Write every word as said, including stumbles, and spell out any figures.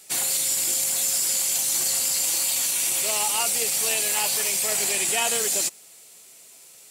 So obviously they're not fitting perfectly together because